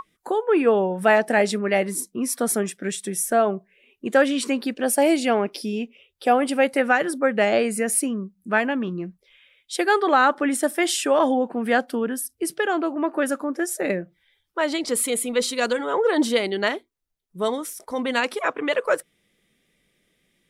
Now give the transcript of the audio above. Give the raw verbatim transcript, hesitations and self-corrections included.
Como o Yo vai atrás de mulheres em situação de prostituição, então a gente tem que ir pra essa região aqui, que é onde vai ter vários bordéis e assim, vai na minha. Chegando lá, a polícia fechou a rua com viaturas, esperando alguma coisa acontecer. Mas, gente, assim, esse investigador não é um grande gênio, né? Vamos combinar que é a primeira coisa.